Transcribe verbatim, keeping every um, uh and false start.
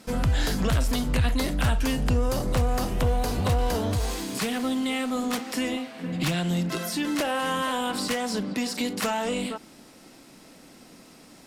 Глаз никак не отведу. Где бы не была ты, я найду тебя. Все записки твои